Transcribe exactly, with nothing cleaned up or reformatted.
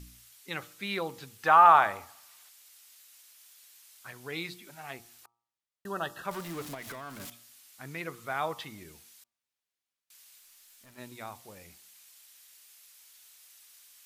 in a field to die. I raised you, and then I you and I covered you with my garment. I made a vow to you. And then Yahweh,